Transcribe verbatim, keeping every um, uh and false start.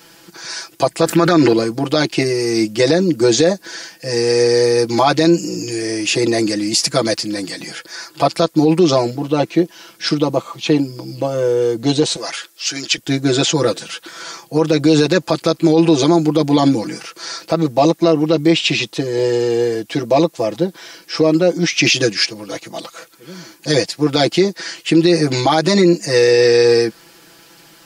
Patlatmadan dolayı buradaki gelen göze e, maden e, şeyinden geliyor, istikametinden geliyor. Patlatma olduğu zaman buradaki şurada bak şeyin e, gözesi var. Suyun çıktığı gözesi oradır. Orada gözede patlatma olduğu zaman burada bulanma oluyor. Tabii balıklar burada beş çeşit e, tür balık vardı. Şu anda üç çeşide düştü buradaki balık. Evet, buradaki şimdi madenin e,